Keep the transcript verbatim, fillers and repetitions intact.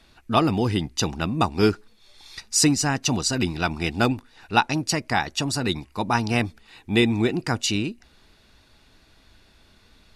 Đó là mô hình trồng nấm Bảo Ngư. Sinh ra trong một gia đình làm nghề nông, là anh trai cả trong gia đình có ba anh em, nên Nguyễn Cao Trí